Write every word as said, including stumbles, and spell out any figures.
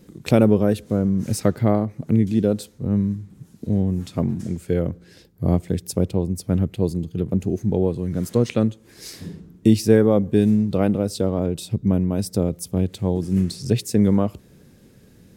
kleiner Bereich beim S H K angegliedert ähm, und haben ungefähr ja, vielleicht zweitausend, zweitausendfünfhundert relevante Ofenbauer so in ganz Deutschland. Ich selber bin dreiunddreißig Jahre alt, habe meinen Meister zweitausendsechzehn gemacht.